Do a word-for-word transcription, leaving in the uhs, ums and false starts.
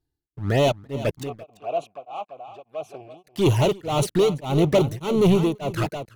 मैं अपने बच्चे पर बरस पड़ा जब वह संगीत की हर क्लास में गाने पर ध्यान नहीं देता था।